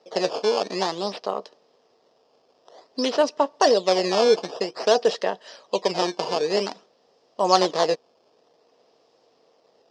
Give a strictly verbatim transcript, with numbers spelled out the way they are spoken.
telefon i en annan stad. Missans pappa jobbade i Norge som sjuksköterska och kom hem på helgerna. Om han inte hade